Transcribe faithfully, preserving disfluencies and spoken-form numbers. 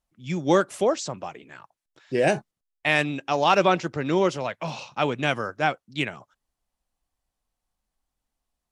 you work for somebody now. Yeah. And a lot of entrepreneurs are like, oh, I would never that, you know,